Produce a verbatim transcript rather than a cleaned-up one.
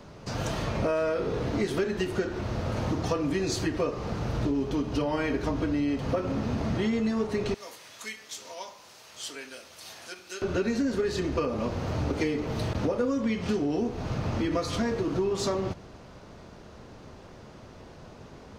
Uh, it's very difficult to convince people to, to join the company, but we never thinking of quit or surrender. The, the, the reason is very simple. No? Okay, whatever we do, we must try to do some